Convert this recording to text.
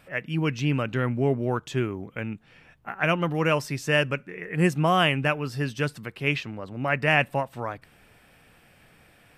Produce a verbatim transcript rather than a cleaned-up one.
at Iwo Jima during World War Two. And I don't remember what else he said, but in his mind, that was his justification was, well, my dad fought for Riker.